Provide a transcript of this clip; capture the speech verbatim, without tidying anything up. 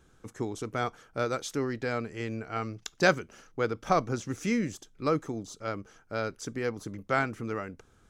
of course, about uh, that story down in um, Devon, where the pub has refused locals um, uh, to be able to be banned from their own